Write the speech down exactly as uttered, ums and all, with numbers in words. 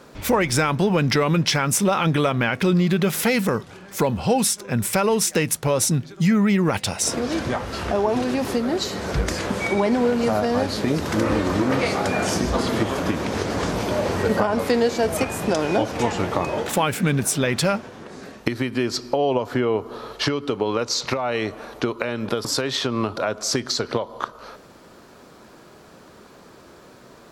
For example, when German Chancellor Angela Merkel needed a favor from host and fellow statesperson Jüri Ratas. Yeah. Uh, when will you finish? When will you uh, finish? I think we will finish at six fifty. You can't finish at six, no, no? Of course we can't. Five minutes later. If it is all of you suitable, let's try to end the session at six o'clock.